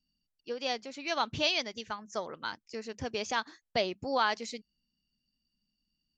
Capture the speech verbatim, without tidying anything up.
有点就是越往偏远的地方走了嘛，就是特别像北部啊，就是